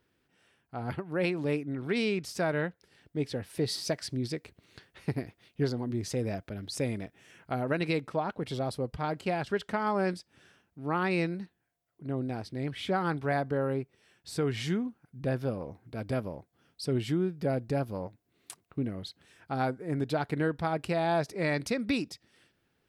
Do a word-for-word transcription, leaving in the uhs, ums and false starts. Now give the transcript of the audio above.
Uh, Ray Leighton Reed Sutter makes our fish sex music. He doesn't want me to say that, but I'm saying it. Uh, Renegade Clock, which is also a podcast. Rich Collins, Ryan, no last name, Sean Bradbury, Soju Devil, Da Devil, Soju Da Devil, who knows? Uh, in the Jock and Nerd podcast, and Tim Beat.